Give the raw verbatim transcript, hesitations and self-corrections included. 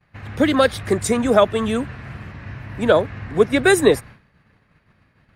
pretty much continue helping you, you know, with your business.